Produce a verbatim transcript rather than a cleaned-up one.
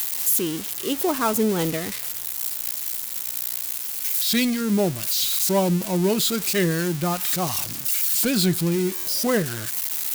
C. Equal housing lender. Senior Moments from arosa care dot com. Physically where